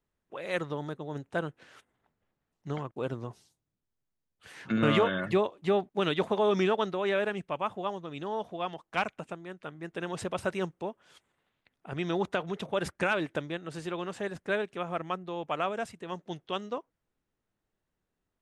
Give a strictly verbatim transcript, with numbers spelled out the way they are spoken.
acuerdo, me comentaron. No me acuerdo. Bueno, No, yo, eh, yo, yo, bueno, yo juego dominó cuando voy a ver a mis papás, jugamos dominó, jugamos cartas también, también tenemos ese pasatiempo. A mí me gusta mucho jugar Scrabble también, no sé si lo conoces el Scrabble, que vas armando palabras y te van puntuando.